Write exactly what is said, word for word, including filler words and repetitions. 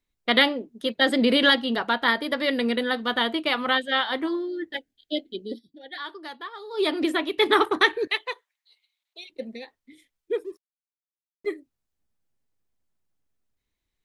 Kadang kita sendiri lagi nggak patah hati, tapi yang dengerin lagu patah hati kayak merasa, aduh sakit gitu. Padahal aku nggak tahu yang disakitin apanya. Iya kan, Kak?